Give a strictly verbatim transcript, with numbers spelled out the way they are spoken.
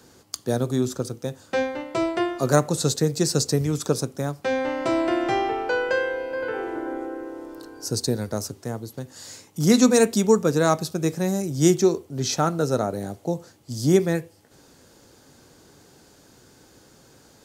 Piano को use कर सकते हैं। अगर आपको सस्टेन चाहिए सस्टेन यूज़ कर सकते हैं आप, सस्टेन हटा सकते हैं आप इसमें। ये जो मेरा कीबोर्ड बज रहा है आप इसमें देख रहे हैं, ये जो निशान नज़र आ रहे हैं आपको, ये मैं